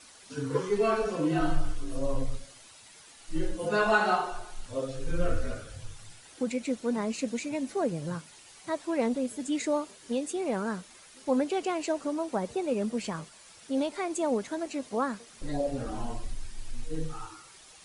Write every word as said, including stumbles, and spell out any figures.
指挥机关是怎么样？哦，你我白话的，哦，有点事。不知制服男是不是认错人了？他突然对司机说：“年轻人啊，我们这站收坑蒙拐骗的人不少，你没看见我穿的制服啊？” 要不然啊，没法。